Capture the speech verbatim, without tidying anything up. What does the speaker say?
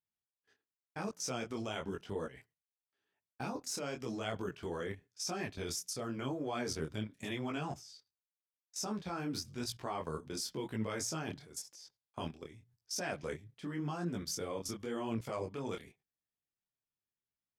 Outside the laboratory. Outside the laboratory, scientists are no wiser than anyone else. Sometimes this proverb is spoken by scientists, humbly, sadly, to remind themselves of their own fallibility.